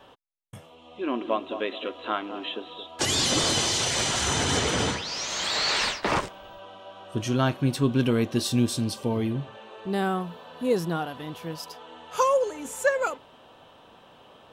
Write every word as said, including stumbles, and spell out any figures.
You don't want to waste your time, Lucius. Would you like me to obliterate this nuisance for you? No, he is not of interest. Holy syrup!